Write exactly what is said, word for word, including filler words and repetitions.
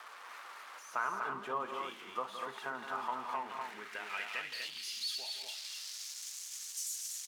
Sam and Georgie thus return to Hong Kong with their identities swapped.